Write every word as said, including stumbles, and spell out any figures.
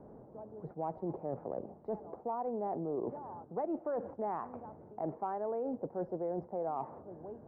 was watching carefully, just plotting that move, ready for a snack. And finally, the perseverance paid off.